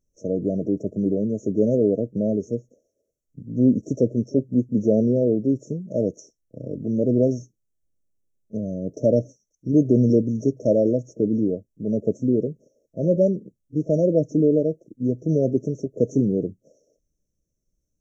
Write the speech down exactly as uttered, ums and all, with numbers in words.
Salahiyet'in bir takımıyla oynuyorsa genel olarak maalesef bu iki takım çok büyük bir camia olduğu için evet bunları biraz e, taraflı denilebilecek kararlar çıkabiliyor. Buna katılıyorum. Ama ben bir Fenerbahçeli olarak yapı muhabbetine çok katılmıyorum.